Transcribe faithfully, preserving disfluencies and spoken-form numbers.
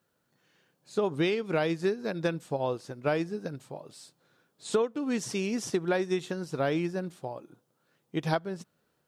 So wave rises and then falls and rises and falls. So too we see civilizations rise and fall. It happens